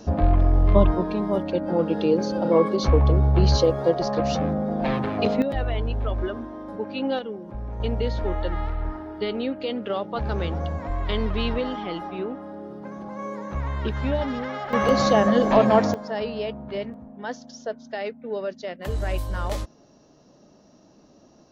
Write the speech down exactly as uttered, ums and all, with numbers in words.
For booking or get more details about this hotel, please check the description. If you have any problem booking a room in this hotel, then you can drop a comment and we will help you. If you are new to this channel or not subscribed yet, then must subscribe to our channel right now